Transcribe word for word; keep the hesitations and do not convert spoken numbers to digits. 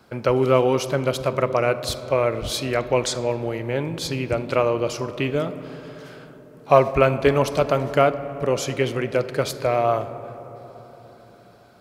El trenta-u d'agost hem d'estar preparats per si hi ha qualsevol moviment, sigui d'entrada o de sortida. El planter no està tancat, però sí que és veritat que està